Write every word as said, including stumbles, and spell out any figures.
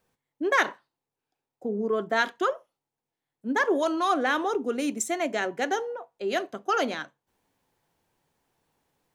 Ndar ko wuro dartol. Ndar wonno laamorgo leydi Sénégal gadanno e yonta kolonyal.